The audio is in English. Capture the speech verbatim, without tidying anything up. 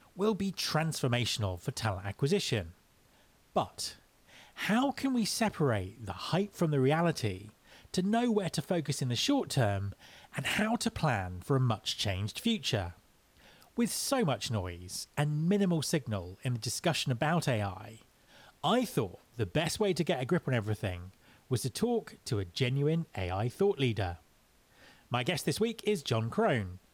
will be transformational for talent acquisition. But how can we separate the hype from the reality to know where to focus in the short term and how to plan for a much changed future? With so much noise and minimal signal in the discussion about A I, I thought the best way to get a grip on everything was to talk to a genuine A I thought leader. My guest this week is John Crone,